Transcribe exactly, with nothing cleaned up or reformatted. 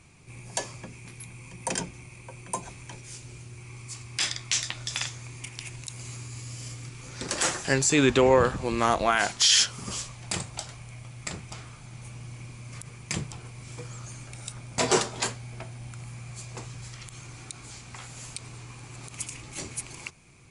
And see, the door will not latch.